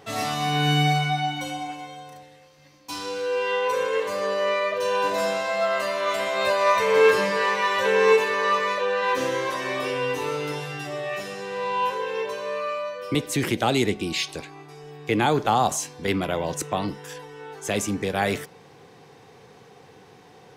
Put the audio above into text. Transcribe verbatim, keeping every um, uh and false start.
Wir züchen alle Register. Genau das wollen wir auch als Bank. Sei es im Bereich